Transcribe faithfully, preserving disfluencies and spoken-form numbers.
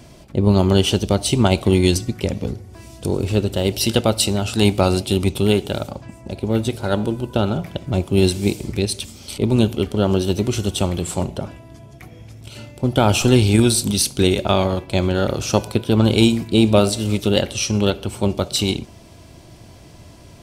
এবং আমরা এর সাথে পাচ্ছি মাইক্রো ইউএসবি কেবল। তো এর সাথে টাইপ সিটা পাচ্ছি না, আসলে এই বাজেটের ভিতরে এটা একেবারে যে খারাপ বলবো তা না, মাইক্রো ইউএসবি বেস্ট। এবং এরপরে আমরা যেটা দেবো সেটা হচ্ছে আমাদের ফোনটা। ফোনটা আসলে হিউজ ডিসপ্লে আর ক্যামেরা সব ক্ষেত্রে, মানে এই এই বাজেটের ভিতরে এত সুন্দর একটা ফোন পাচ্ছি